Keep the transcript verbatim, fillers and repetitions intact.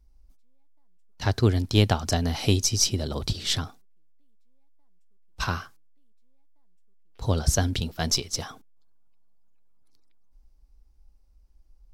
他突然跌倒在那黑漆漆的楼梯上，啪，破了三瓶番茄酱。